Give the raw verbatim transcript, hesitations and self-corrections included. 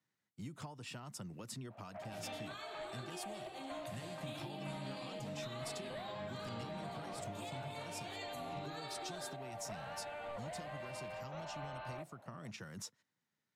You call the shots on what's in your podcast queue. And guess what? Now you can call them on your auto insurance too with the Name Your Price tool from Progressive. It works just the way it sounds. You tell Progressive how much you want to pay for car insurance,